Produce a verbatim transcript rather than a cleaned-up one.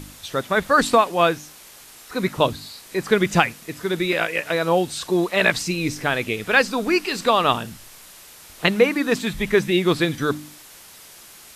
stretch. My first thought was, it's going to be close. It's going to be tight. It's going to be a, a, an old-school N F C East kind of game. But as the week has gone on, and maybe this is because the Eagles' injury